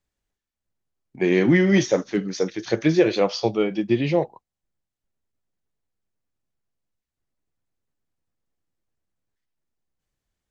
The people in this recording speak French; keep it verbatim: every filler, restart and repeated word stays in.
Mais oui, oui, oui, ça me fait, ça me fait très plaisir et j'ai l'impression de- d'aider les gens, quoi.